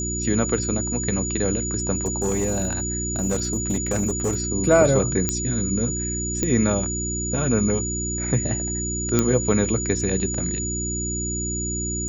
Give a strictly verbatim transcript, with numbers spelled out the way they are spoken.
Si una persona como que no quiere hablar, pues tampoco voy a andar suplicando por su, por su Claro. atención, ¿no? Sí, no, no, no, no. Entonces voy a poner lo que sea yo también.